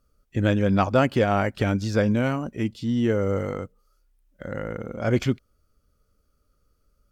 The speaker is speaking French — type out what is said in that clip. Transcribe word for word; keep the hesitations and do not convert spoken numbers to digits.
Emmanuel Nardin, qui, a, qui est un designer et qui, euh, euh, avec le